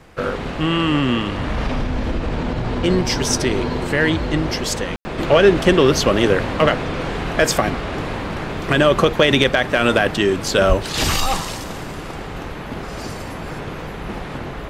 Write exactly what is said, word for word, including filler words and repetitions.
Hmm. Interesting. Very interesting. Oh, I didn't kindle this one either. Okay. That's fine. I know a quick way to get back down to that dude, so...